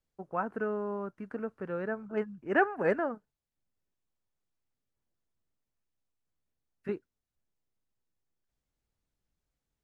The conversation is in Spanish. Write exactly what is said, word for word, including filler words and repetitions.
o cuatro títulos, pero eran buen, eran buenos. Sí,